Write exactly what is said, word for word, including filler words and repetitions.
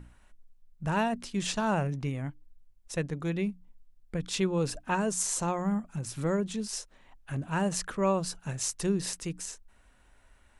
"That you shall, dear," said the goody, but she was as sour as verjuice and as cross as two sticks.